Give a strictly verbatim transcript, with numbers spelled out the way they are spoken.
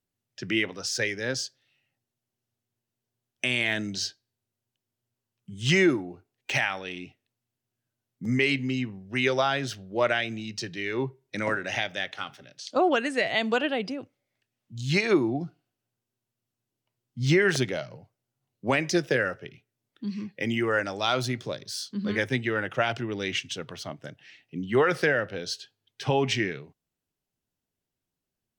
to be able to say this. And you, Callie, made me realize what I need to do in order to have that confidence. Oh, what is it? And what did I do? You, years ago, went to therapy. Mm-hmm. And you were in a lousy place. Mm-hmm. Like, I think you were in a crappy relationship or something. And your therapist told you,